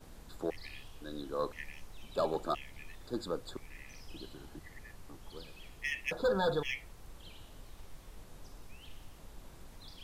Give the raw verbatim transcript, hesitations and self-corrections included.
four, and then you go okay, double time. It takes about two to get through the thing. Oh, quick. I can't imagine.